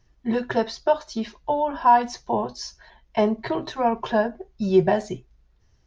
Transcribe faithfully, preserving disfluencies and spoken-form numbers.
Le club sportif All Heights Sports and Cultural Club y est basé.